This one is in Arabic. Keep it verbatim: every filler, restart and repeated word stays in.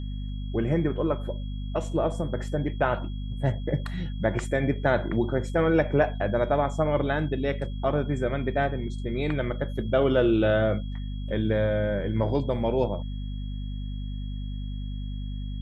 والهند بتقول لك اصل اصلا باكستان دي بتاعتي. باكستان دي بتاعتي، وباكستان يقول لك لا ده انا تبع سمرلاند اللي هي كانت ارض زمان بتاعت المسلمين لما كانت في الدوله ال- ال- المغول دمروها.